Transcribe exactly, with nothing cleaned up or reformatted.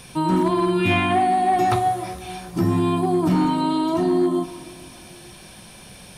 Ooh, yeah.